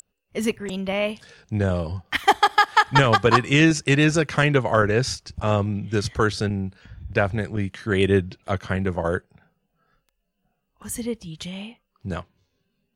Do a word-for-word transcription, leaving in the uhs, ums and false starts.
Is it Green Day? No. No, but it is it is a kind of artist. Um, this person definitely created a kind of art. Was it a D J? No.